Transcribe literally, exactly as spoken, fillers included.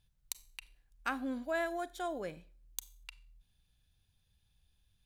Ahuhɔe wotsɔ wɔe.